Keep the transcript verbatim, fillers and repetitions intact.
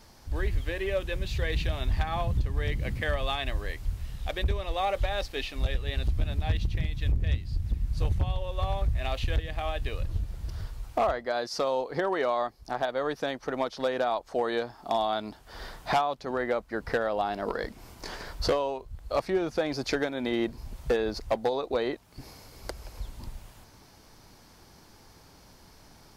Brief video demonstration on how to rig a Carolina rig. I've been doing a lot of bass fishing lately and it's been a nice change in pace. So follow along and I'll show you how I do it. Alright guys, so here we are. I have everything pretty much laid out for you on how to rig up your Carolina rig. So a few of the things that you're going to need is a bullet weight,